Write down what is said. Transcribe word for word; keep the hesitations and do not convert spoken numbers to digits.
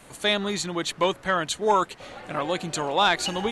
families in which both parents work and are looking to relax on the weekend.